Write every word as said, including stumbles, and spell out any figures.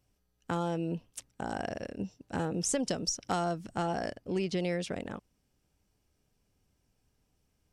um, uh, um, symptoms of uh, Legionnaires right now.